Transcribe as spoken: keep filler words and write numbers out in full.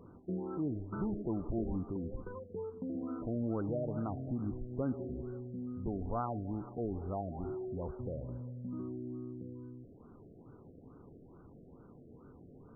Exulta o povo inteiro. Com o olhar naquele instante do vale ousado e austero.